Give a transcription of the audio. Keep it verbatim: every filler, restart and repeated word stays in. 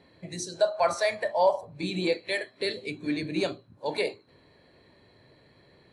This is the percent of B reacted till equilibrium. Okay.